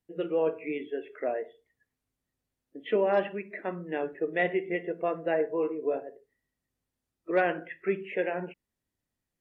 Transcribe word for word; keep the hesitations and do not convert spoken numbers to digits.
to the Lord Jesus Christ. And so as we come now to meditate upon thy holy word, grant preacher and